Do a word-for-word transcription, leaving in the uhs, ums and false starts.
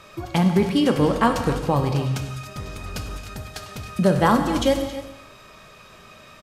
and repeatable output quality. The ValueJet